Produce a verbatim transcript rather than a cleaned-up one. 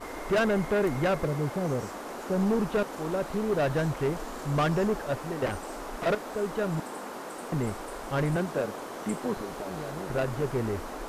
त्यानंतर या प्रदेशावर कन्नूरच्या कोलाथिरी राजांचे मांडलिक असलेल्या अरक्कलच्या आणि नंतर टिपू सुलतान याने राज्य केले।